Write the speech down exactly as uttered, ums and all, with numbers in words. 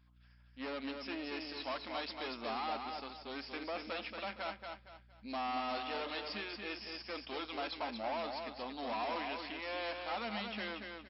Geralmente esse rock mais pesado, essas coisas tem bastante pra cá. Mas geralmente esses cantores mais famosos que estão no auge, assim, é raramente